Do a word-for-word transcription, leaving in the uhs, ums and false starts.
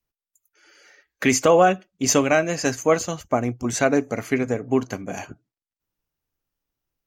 Cristóbal hizo grandes esfuerzos para impulsar el perfil de Wurtemberg.